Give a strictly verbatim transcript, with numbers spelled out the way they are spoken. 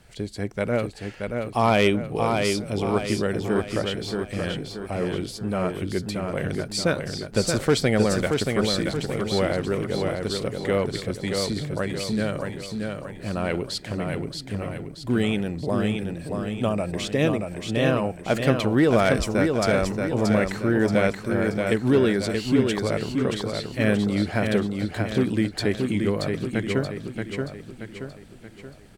To take that out, to take that out. I was, I, as a rookie writer, very precious, very precious. I was not a good team player in that sense. That's the first thing I learned after first season. The way I really got to let this stuff go, because these season writers know, and I was kind of, I was, you know, green and blind and blind, not understanding. Now I've come to realize that over my career that it really is a huge collaborative process, and you have to completely take ego out of the picture.